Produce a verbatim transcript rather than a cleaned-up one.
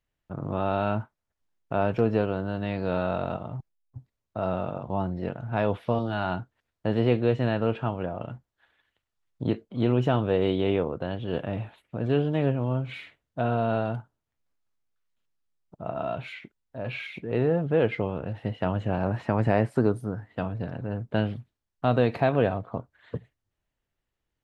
什么呃周杰伦的那个呃忘记了，还有风啊，那这些歌现在都唱不了了。一一路向北也有，但是哎，我就是那个什么呃呃是呃是哎不是说想不起来了，想不起来四个字，想不起来，但但是啊对，开不了口。